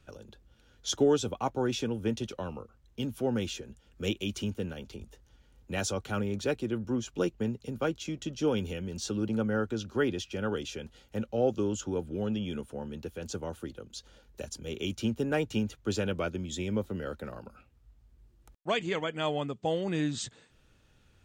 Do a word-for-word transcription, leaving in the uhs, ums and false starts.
Island. Scores of operational vintage armor. In formation, May eighteenth and nineteenth. Nassau County Executive Bruce Blakeman invites you to join him in saluting America's greatest generation and all those who have worn the uniform in defense of our freedoms. That's May eighteenth and nineteenth, presented by the Museum of American Armor. Right here, right now on the phone is